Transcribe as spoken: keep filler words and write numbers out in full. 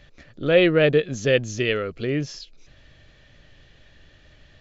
Lay red Z zero, please.